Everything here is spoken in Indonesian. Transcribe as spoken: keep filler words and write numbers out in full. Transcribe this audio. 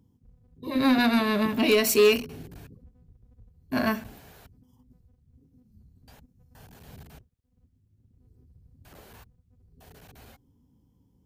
Mhm mhm mhm, iya sih. Heeh.